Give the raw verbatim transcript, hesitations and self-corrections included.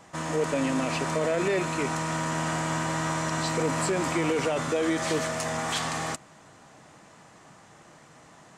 Вот они, наши параллельки. Струбцинки лежат. Давид тут